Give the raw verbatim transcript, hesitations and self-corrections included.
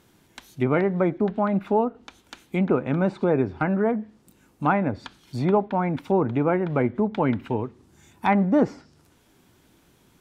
divided by two point four into m s square is one hundred minus zero point four divided by two point four, and this